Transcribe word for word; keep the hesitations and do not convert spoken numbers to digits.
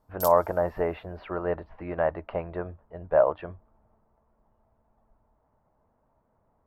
and organizations related to the United Kingdom in Belgium.